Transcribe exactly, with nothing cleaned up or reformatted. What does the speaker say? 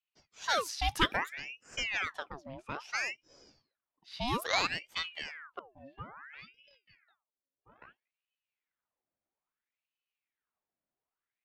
She tickles me. She tickles me for fun. She's on it.